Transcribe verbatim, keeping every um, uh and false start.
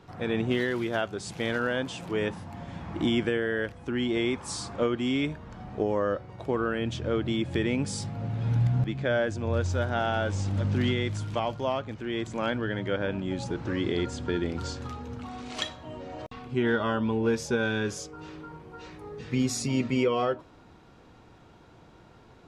And in here we have the spanner wrench with either three eighths O D or quarter inch O D fittings. Because Melissa has a three eighths valve block and three eighths line, we're gonna go ahead and use the three eighths fittings. Here are Melissa's B C B R